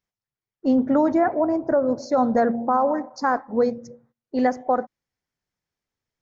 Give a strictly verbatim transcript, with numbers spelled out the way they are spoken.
Incluye una introducción de Paul Chadwick y las portadas de John Cage.